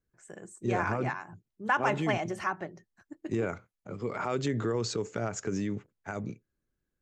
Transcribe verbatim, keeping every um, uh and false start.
Yeah, yeah. yeah. Not by plan, you, just happened. Yeah. How'd you grow so fast? Because you have